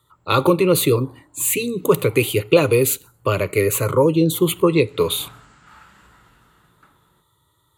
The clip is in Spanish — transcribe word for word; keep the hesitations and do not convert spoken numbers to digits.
A continuación, cinco estrategias claves para que desarrollen sus proyectos.